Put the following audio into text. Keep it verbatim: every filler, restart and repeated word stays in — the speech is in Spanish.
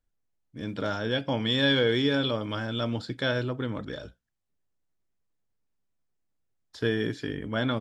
Mientras haya comida y bebida, lo demás, la música es lo primordial. Sí, sí. Bueno.